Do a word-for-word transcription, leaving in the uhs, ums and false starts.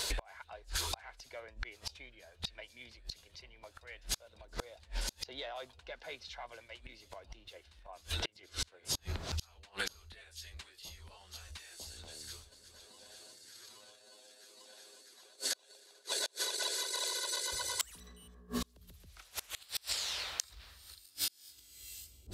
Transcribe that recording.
I, I have to go and be in the studio to make music to continue my career, to further my career. So yeah, I get paid to travel and make music, but I D J for fun, I D J for free. I wanna go dancing with you all night, dancing, let's go.